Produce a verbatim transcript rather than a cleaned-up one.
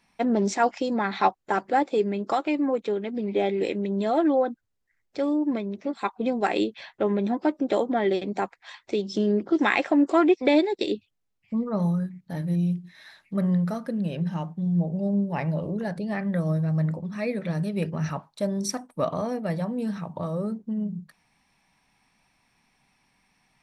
Em mình sau khi mà học tập á, thì mình có cái môi trường để mình rèn luyện, mình nhớ luôn. Chứ mình cứ học như vậy rồi mình không có chỗ mà luyện tập thì cứ mãi không có đích đến á chị. Đúng rồi, tại vì mình có kinh nghiệm học một ngôn ngoại ngữ là tiếng Anh rồi, và mình cũng thấy được là cái việc mà học trên sách vở và giống như học ở